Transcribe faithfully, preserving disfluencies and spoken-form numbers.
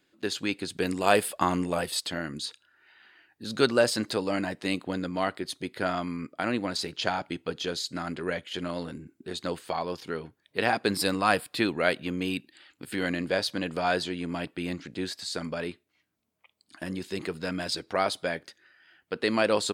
this week has been life on life's terms. It's a good lesson to learn, I think, when the markets become, I don't even want to say choppy, but just non-directional and there's no follow-through. It happens in life too, right? You meet, if you're an investment advisor, you might be introduced to somebody and you think of them as a prospect, but they might also